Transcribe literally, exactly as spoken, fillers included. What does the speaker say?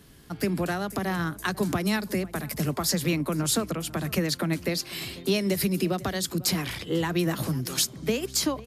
Temporada para acompañarte, para que te lo pases bien con nosotros, para que desconectes y en definitiva para escuchar la vida juntos. De hecho,